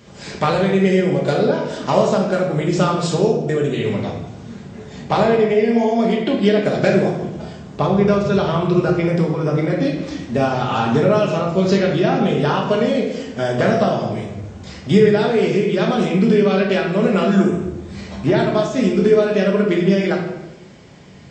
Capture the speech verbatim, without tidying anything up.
පළවෙනි මෙහෙයුම කළා අවසන් කරපු මිනිසාම ෂෝක් දෙවෙනි මෙහෙයුමට. පළවෙනි මෙහෙයුම ඔහම හිටු කියලා කළා බැලුවා. පහුගිය දවස්වල හාමුදුරු දකින්න නැති ඔයගොල්ලෝ දකින්න නැති ජෙනරාල් සරත් ගියා මේ යාපනයේ ජනතාව හමුවේ. ගිය වෙලාවේ එහෙ ගියාම හින්දු දේවාලයට යන්න ඕනේ නල්ලු. ගියාට පස්සේ හින්දු දේවාලයට යනකොට පිළිමියා ගිලා